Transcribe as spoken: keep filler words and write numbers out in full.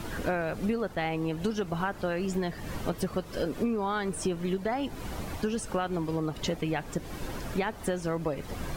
е, бюлетенів, дуже багато різних оцих от нюансів. Людей дуже складно було навчити, як це, як це зробити.